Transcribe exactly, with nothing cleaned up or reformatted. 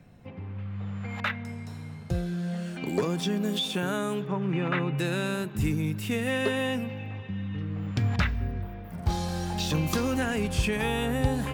我只能像朋友的体贴，想走那一圈。